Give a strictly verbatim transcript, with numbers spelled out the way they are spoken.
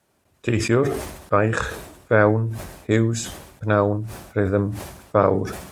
Teithiwr, baich, fewn, hiws, pnawn, rhythm, fawr